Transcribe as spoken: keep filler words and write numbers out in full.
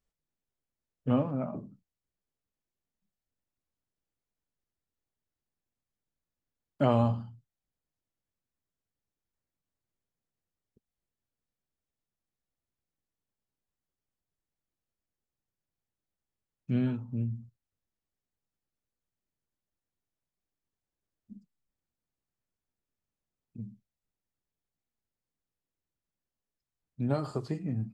اه اه مم، مم. لا خطير.